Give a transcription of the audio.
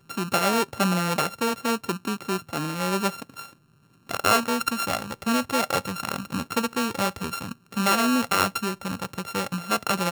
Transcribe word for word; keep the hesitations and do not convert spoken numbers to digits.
to dilate pulmonary vasculature to decrease pulmonary resistance. The authors describe the clinical ultrasound in a critically ill patient to not only add to your clinical picture and help other